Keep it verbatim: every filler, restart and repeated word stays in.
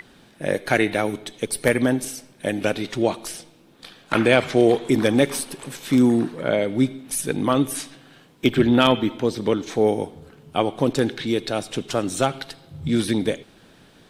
uh, carried out experiments and that it works. And therefore, in the next few uh, weeks and months, it will now be possible for our content creators to transact using the